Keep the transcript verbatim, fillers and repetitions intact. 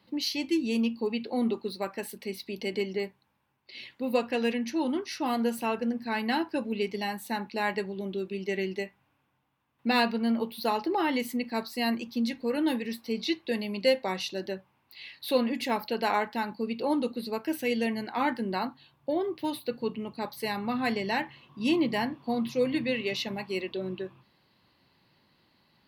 altmış yedi yeni kovid on dokuz vakası tespit edildi. Bu vakaların çoğunun şu anda salgının kaynağı kabul edilen semtlerde bulunduğu bildirildi. Melbourne'ın otuz altı mahallesini kapsayan ikinci koronavirüs tecrit dönemi de başladı. Son üç haftada artan kovid on dokuz vaka sayılarının ardından on posta kodunu kapsayan mahalleler yeniden kontrollü bir yaşama geri döndü.